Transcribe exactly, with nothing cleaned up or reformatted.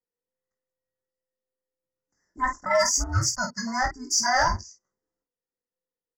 Я спрашиваю, что ты мне отвечаешь?